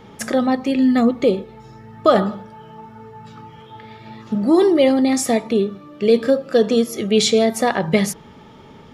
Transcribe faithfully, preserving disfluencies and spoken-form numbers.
अभ्यासक्रमातील नव्हते, पण गुण मिळवण्यासाठी लेखक कधीच विषयाचा अभ्यास